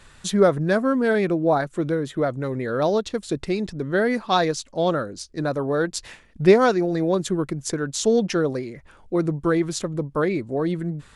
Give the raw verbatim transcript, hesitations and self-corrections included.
Those who have never married a wife are those who have no near relatives attained to the very highest honors. In other words, they are the only ones who were considered soldierly, or the bravest of the brave, or even